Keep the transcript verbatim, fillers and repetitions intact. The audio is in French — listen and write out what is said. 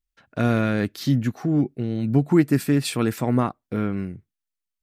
euh, qui du coup ont beaucoup été faits sur les formats euh,